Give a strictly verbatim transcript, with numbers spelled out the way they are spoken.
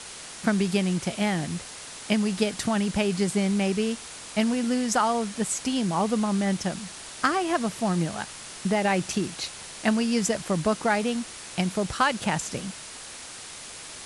from beginning to end, and we get twenty pages in maybe, and we lose all of the steam, all the momentum. I have a formula that I teach, and we use it for book writing and for podcasting.